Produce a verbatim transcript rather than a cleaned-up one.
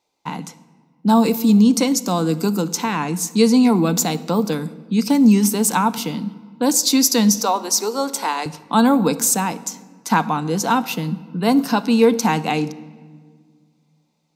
Now, if you need to install the Google Tags using your website builder, you can use this option. Let's choose to install this Google Tag on our Wix site. Tap on this option, then copy your tag I D.